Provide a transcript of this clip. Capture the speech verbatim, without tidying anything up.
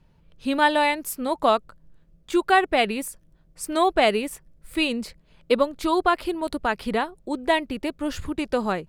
Himalayan snowcock, chukar প্যারিজ, snow প্যারিজ, Finch এবং চৌ পাখির মতো পাখিরা উদ্যানটিতে প্রস্ফুটিত হয়।